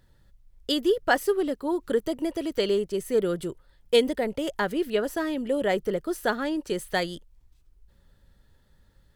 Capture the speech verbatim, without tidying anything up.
ఇది పశువులకు కృతజ్ఞతలు తెలియజేసే రోజు, ఎందుకంటే అవి వ్యవసాయంలో రైతులకు సహాయం చేస్తాయి.